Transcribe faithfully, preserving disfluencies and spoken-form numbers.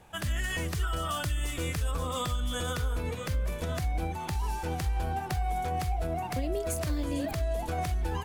Remix Ali.